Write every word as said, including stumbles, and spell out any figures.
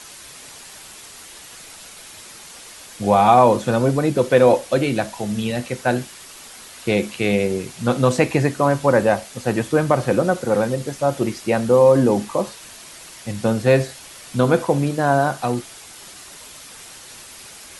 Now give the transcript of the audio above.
Wow, suena muy bonito, pero oye, ¿y la comida qué tal? Que, que no, no sé qué se come por allá. O sea, yo estuve en Barcelona, pero realmente estaba turisteando low cost. Entonces, no me comí nada. au-